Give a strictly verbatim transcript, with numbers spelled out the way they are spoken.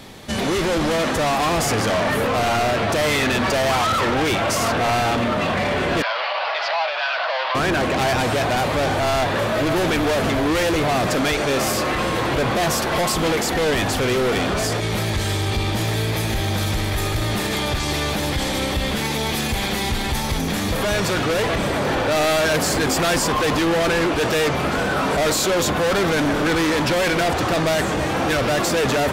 We've all worked our asses off, uh, day in and day out for weeks. Um, you know, it's harder than a coal mine, I, I, I get that, but uh, we've all been working really hard to make this the best possible experience for the audience. Fans are great. Uh, it's, it's nice that they do want to, that they are so supportive and really enjoy it enough to come back, you know, backstage after.